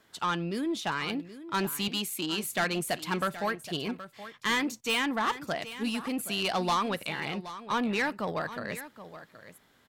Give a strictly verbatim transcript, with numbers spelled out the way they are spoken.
on Moonshine, on, Moonshine on C B C on starting C B C September fourteenth, September fourteenth, and Dan Radcliffe, and Dan who you can Radcliffe, see along with Aaron on Miracle Workers. On Miracle Workers.